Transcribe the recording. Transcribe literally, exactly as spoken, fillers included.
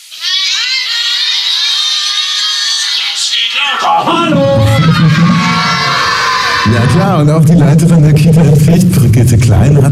Das geht lauter. Hallo! Ja klar, und auch die Leiterin der Kita in Fecht, Brigitte Klein, hat